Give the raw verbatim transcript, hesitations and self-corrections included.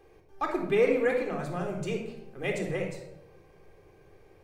I could barely recognise my own dick. Imagine that.